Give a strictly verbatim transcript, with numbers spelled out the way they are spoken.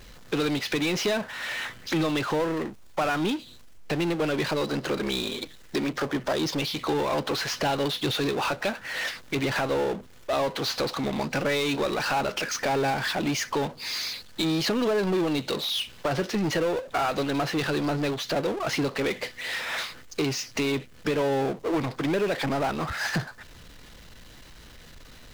pero de mi experiencia, lo mejor para mí, también bueno, he viajado dentro de mi, de mi propio país, México, a otros estados. Yo soy de Oaxaca, he viajado a otros estados como Monterrey, Guadalajara, Tlaxcala, Jalisco, y son lugares muy bonitos. Para serte sincero, a donde más he viajado y más me ha gustado ha sido Quebec. Este, pero bueno, primero era Canadá, ¿no?